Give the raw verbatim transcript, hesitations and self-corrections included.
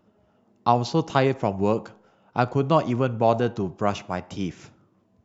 I was so tired from work I could not even bother to brush my teeth